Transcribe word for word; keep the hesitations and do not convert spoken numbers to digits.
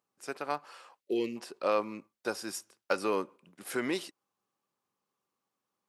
et cetera. Und ähm, das ist, also für mich